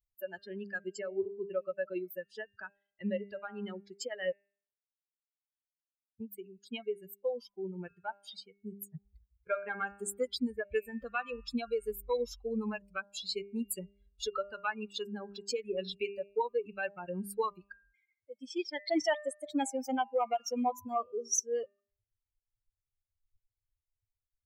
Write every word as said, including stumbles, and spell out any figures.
Za naczelnika Wydziału Ruchu Drogowego Józef Rzepka, emerytowani nauczyciele i uczniowie Zespołu Szkół nr dwa w Przysietnicy. Program artystyczny zaprezentowali uczniowie Zespołu Szkół nr dwa w Przysietnicy, przygotowani przez nauczycieli Elżbietę Płowy i Barbarę Słowik. Dzisiejsza część artystyczna związana była bardzo mocno z